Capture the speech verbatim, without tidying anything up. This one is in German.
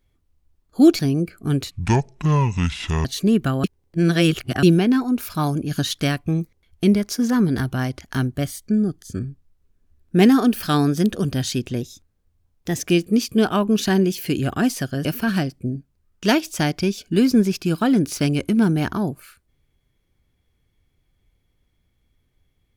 Rudring und Doktor Richard Schneebauer die Männer und Frauen ihre Stärken in der Zusammenarbeit am besten nutzen. Männer und Frauen sind unterschiedlich. Das gilt nicht nur augenscheinlich für ihr Äußeres, ihr Verhalten. Gleichzeitig lösen sich die Rollenzwänge immer mehr auf.